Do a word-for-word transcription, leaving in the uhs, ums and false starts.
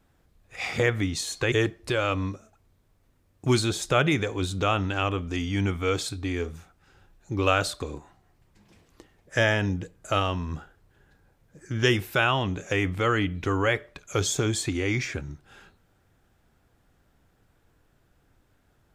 heavy state. It um, was a study that was done out of the University of Glasgow. And um, they found a very direct association